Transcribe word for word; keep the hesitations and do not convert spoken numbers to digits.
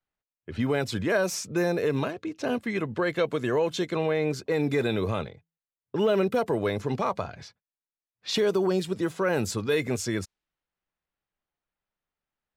If you answered yes, then it might be time for you to break up with your old chicken wings and get a new honey. Lemon pepper wing from Popeyes. Share the wings with your friends so they can see it's